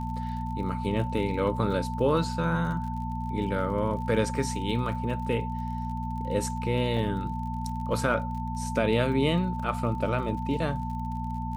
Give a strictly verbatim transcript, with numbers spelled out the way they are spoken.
Imagínate, y luego con la esposa, y luego, pero es que sí, imagínate, es que, o sea, estaría bien afrontar la mentira,